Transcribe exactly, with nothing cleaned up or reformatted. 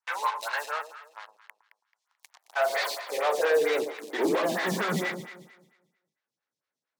Que no se ve bien.